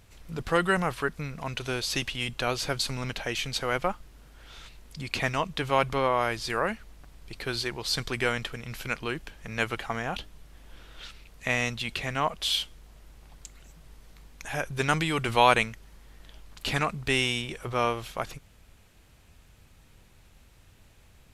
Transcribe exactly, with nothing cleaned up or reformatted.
The program I've written onto the C P U does have some limitations, however. You cannot divide by zero, because it will simply go into an infinite loop and never come out. And you cannot, ha the number you're dividing cannot be above, I think,